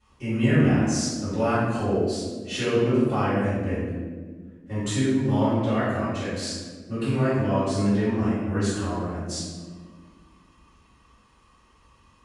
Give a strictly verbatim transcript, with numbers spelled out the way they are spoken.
In near mass, the black coals showed where the fire had been, and two long dark objects, looking like logs in the dim light, were his comrades.